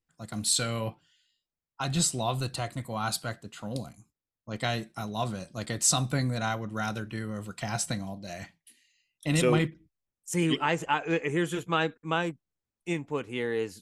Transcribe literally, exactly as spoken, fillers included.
Like I'm so, I just love the technical aspect of trolling. Like I, I love it. Like it's something that I would rather do over casting all day. And it so, might see, I, I, here's just my, my input here is